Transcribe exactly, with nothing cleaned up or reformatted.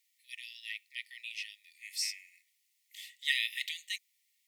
good old, like, Micronesia moves. Mm-hmm. Yeah, I don't think